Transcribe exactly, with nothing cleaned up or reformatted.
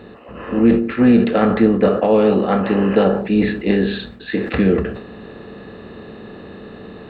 retreat until the oil, until the peace is secured.